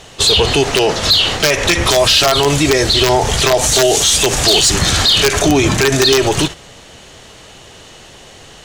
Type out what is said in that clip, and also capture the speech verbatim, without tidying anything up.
soprattutto petto e coscia non diventino troppo stopposi, per cui prenderemo tutti